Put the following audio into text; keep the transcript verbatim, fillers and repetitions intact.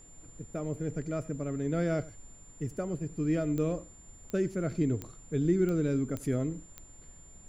Estamos en esta clase para Bnei Noach. Estamos estudiando Sefer HaChinuch, el libro de la educación.